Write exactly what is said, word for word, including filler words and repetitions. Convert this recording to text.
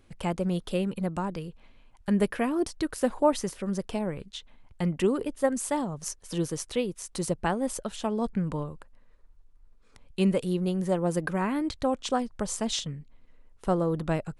Academy came in a body, and the crowd took the horses from the carriage and drew it themselves through the streets to the palace of Charlottenburg. In the evening there was a grand torchlight procession, followed by a